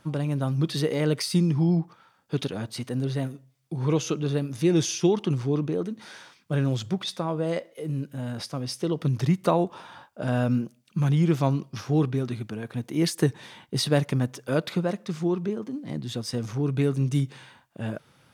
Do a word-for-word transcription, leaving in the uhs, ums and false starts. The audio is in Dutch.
brengen, dan moeten ze eigenlijk zien hoe het eruit ziet. En er zijn, grosso, er zijn vele soorten voorbeelden, maar in ons boek staan wij, in, uh, staan wij stil op een drietal um, manieren van voorbeelden gebruiken. Het eerste is werken met uitgewerkte voorbeelden. Hè. Dus dat zijn voorbeelden die uh,